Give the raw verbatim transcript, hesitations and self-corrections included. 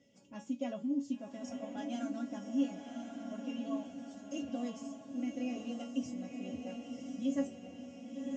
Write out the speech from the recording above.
Así que a los músicos que nos acompañaron hoy también, porque digo, esto es una entrega de vivienda, es una fiesta. Y esas